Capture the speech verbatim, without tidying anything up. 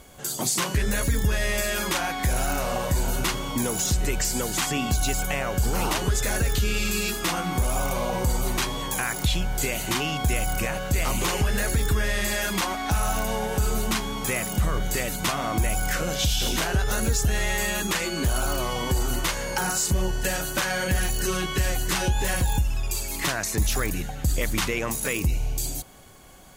I'm smoking everywhere I go. No sticks, no seeds, just Al Green. I always gotta keep one roll. I keep that, need that, got that. I'm blowing every gram or oh. That perp, that bomb, that kush. Don't gotta understand, they know. I smoke that fire, that good, that good, that concentrated. Every day I'm faded.